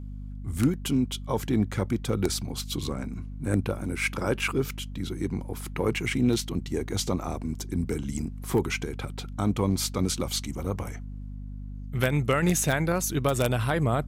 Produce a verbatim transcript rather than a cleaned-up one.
Wütend auf den Kapitalismus zu sein, nennt er eine Streitschrift, die soeben auf Deutsch erschienen ist und die er gestern Abend in Berlin vorgestellt hat. Anton Stanislawski war dabei. Wenn Bernie Sanders über seine Heimat